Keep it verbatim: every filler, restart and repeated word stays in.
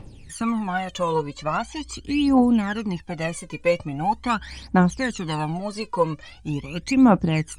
Sam Maja Čolović-Vasić i u narednih pedeset pet minuta nastojat ću da vam muzikom i rečima predstavim